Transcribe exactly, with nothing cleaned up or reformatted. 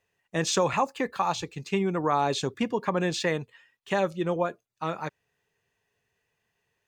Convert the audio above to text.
And so healthcare costs are continuing to rise. So people coming in saying, Kev, you know what? I, I